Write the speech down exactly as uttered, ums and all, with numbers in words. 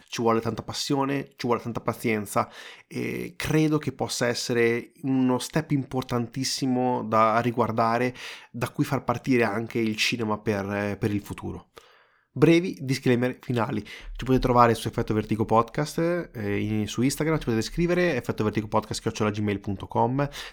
ci vuole tanta passione, ci vuole tanta pazienza e credo che possa essere uno step importantissimo da riguardare, da cui far partire anche il cinema per, per il futuro. Brevi disclaimer finali: ci potete trovare su Effetto Vertigo Podcast, eh, in, su Instagram ci potete scrivere effetto vertigo podcast chiocciola gmail punto com,